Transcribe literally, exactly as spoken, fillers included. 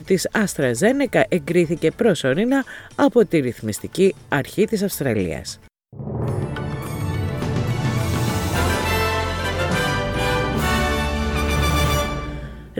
της AstraZeneca εγκρίθηκε προσωρινά από τη ρυθμιστική αρχή της Αυστραλίας.